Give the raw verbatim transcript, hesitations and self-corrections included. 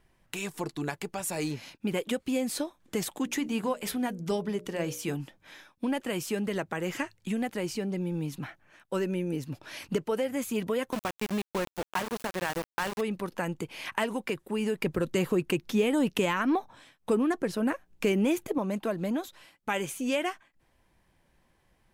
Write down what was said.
¿Qué, Fortuna? ¿Qué pasa ahí? Mira, yo pienso, te escucho y digo, es una doble traición. Una traición de la pareja y una traición de mí misma o de mí mismo. De poder decir, voy a compartir mi cuerpo, algo sagrado, algo importante, algo que cuido y que protejo y que quiero y que amo, con una persona que en este momento al menos pareciera